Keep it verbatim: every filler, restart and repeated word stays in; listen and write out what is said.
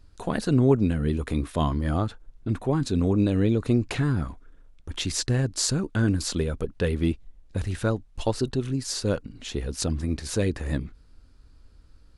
Quite an ordinary-looking farmyard, and quite an ordinary-looking cow, but she stared so earnestly up at Davy that he felt positively certain she had something to say to him.